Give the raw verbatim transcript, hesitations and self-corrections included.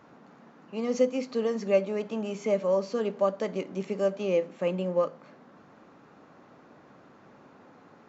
university students graduating this year have also reported difficulty finding work